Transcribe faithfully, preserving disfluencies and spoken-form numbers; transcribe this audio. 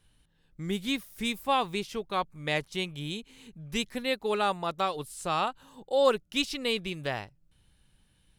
मिगी फीफा विश्व कप मैचें गी दिक्खने कोला मता उत्साह होर किश नेईं दिंदा ऐ।